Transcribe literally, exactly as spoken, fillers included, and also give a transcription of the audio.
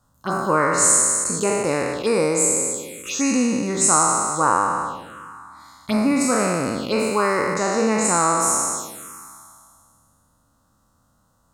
Of course, to get there is treating yourself well. And here's what I mean. If we're judging ourselves